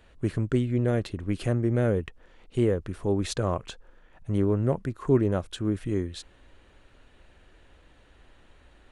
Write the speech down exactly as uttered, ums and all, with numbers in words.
We can be united, we can be married here before we start, and you will not be cruel enough to refuse.